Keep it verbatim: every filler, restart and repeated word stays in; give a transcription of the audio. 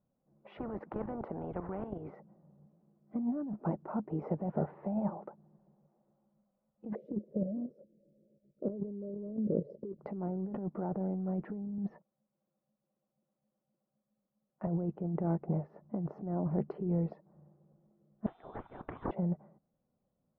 She was given to me to raise, and none of my puppies have ever failed. If she fails, I will no longer speak to my little brother in my dreams. I wake in darkness and smell her tears. I wake up in